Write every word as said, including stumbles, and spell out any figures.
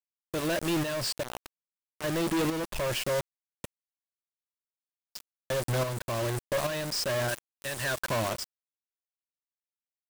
but let me now stop. I may be a little partial. I have melancholy, for I am sad, and have cause.